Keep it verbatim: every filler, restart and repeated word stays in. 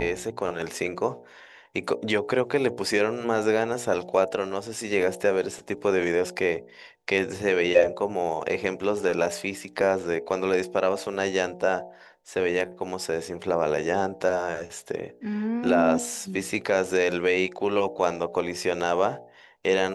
ese con el cinco. Y co- yo creo que le pusieron más ganas al cuatro. No sé si llegaste a ver ese tipo de videos que, que se veían como ejemplos de las físicas, de cuando le disparabas una llanta, se veía cómo se desinflaba la llanta, este, las Mm, físicas del vehículo cuando colisionaba eran